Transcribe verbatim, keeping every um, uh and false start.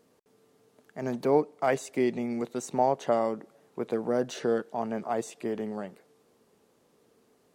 An adult ice skating with a small child with a red shirt on an ice skating rink.